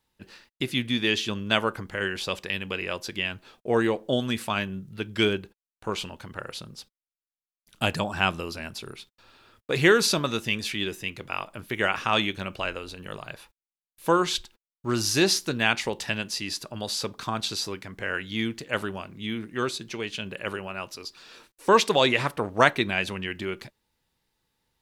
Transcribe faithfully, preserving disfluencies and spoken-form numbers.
if you do this, you'll never compare yourself to anybody else again, or you'll only find the good personal comparisons. I don't have those answers. But here's some of the things for you to think about and figure out how you can apply those in your life. First, resist the natural tendencies to almost subconsciously compare you to everyone, you your situation to everyone else's. First of all, you have to recognize when you're doing